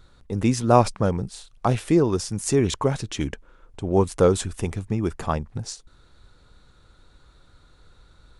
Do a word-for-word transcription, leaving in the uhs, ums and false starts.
In these last moments I feel the sincerest gratitude towards those who think of me with kindness.